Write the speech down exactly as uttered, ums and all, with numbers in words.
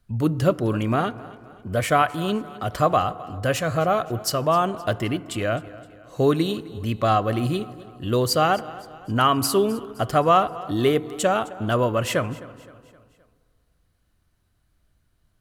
बुद्धपूर्णिमा, दशाईन् अथवा दशहरा उत्सवान् अतिरिच्य होली, दीपावलिः, लोसार्, नाम्सूङ्ग् अथवा लेप्चा नववर्षम्